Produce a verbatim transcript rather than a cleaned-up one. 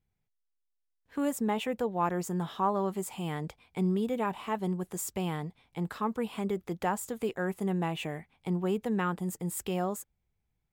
Who has measured the waters in the hollow of his hand, and meted out heaven with the span, and comprehended the dust of the earth in a measure, and weighed the mountains in scales?